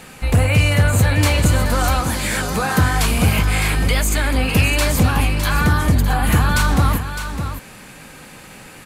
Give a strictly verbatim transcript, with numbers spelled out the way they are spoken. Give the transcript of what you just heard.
Destiny is my